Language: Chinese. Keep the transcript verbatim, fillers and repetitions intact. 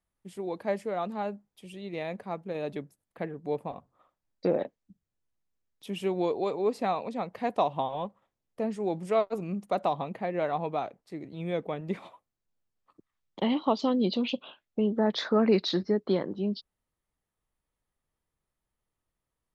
就是我开车，然后它就是一连 CarPlay 它就开始播放。对，就是我我我想我想开导航，但是我不知道怎么把导航开着，然后把这个音乐关掉。哎，好像你就是可以在车里直接点进去。